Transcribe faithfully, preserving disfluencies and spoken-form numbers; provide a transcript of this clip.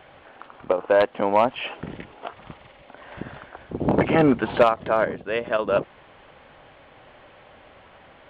about that too much. Again with the stock tires, they held up